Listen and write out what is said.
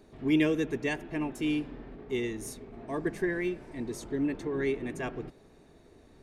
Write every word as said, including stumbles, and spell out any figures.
We know that the death penalty is arbitrary and discriminatory in its application.